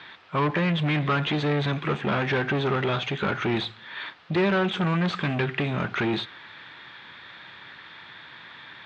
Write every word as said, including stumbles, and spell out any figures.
Aorta's main branch is an example of large arteries or elastic arteries. They are also known as conducting arteries.